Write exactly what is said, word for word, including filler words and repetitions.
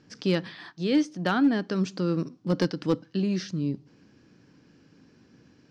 Есть данные о том, что вот этот вот лишний